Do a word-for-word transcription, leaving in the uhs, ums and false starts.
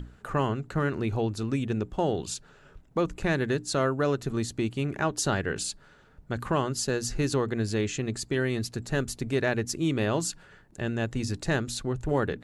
Macron currently holds a lead in the polls. Both candidates are, relatively speaking, outsiders. Macron says his organization experienced attempts to get at its emails and that these attempts were thwarted.